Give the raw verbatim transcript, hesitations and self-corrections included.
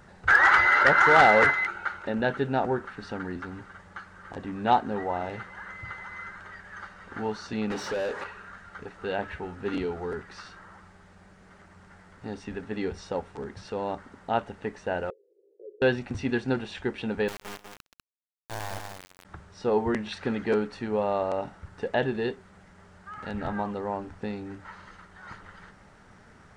That's loud, and that did not work for some reason. I do not know why. We'll see in a sec if the actual video works. Yeah, see, the video itself works, so I'll, I'll have to fix that up. So as you can see, there's no description available. So we're just gonna go to uh, to edit it, and I'm on the wrong thing.